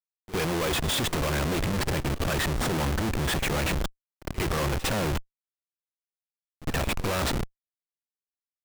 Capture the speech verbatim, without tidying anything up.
We have always insisted on our meetings taking place in full-on drinking situations, to keep her on her toes. We touched glasses.